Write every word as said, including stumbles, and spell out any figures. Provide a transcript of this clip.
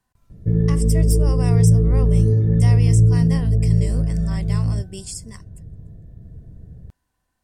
After twelve hours of rowing, Darius climbed out of the canoe and lay down on the beach to nap.